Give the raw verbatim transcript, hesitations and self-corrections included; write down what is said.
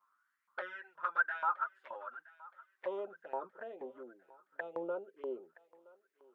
เป็นธรรมดาอักษรเติมสามแพร่งอยู่ดังนั้นเอง